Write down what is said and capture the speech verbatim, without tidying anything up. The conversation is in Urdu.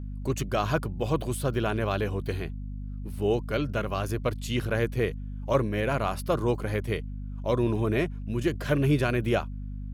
کچھ گاہک بہت غصہ دلانے والے ہوتے ہیں۔ وہ کل دروازے پر چیخ رہے تھے اور میرا راستہ روک رہے تھے اور انہوں نے مجھے گھر نہیں جانے دیا۔